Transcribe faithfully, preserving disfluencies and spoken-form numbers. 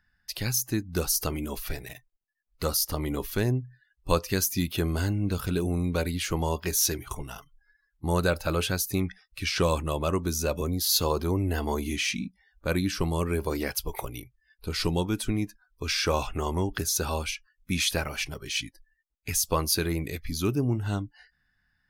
پادکست داستامینوفنه. داستامینوفن پادکستی که من داخل اون برای شما قصه میخونم. ما در تلاش هستیم که شاهنامه رو به زبانی ساده و نمایشی برای شما روایت بکنیم تا شما بتونید با شاهنامه و قصه هاش بیشتر آشنا بشید. اسپانسر این اپیزودمون هم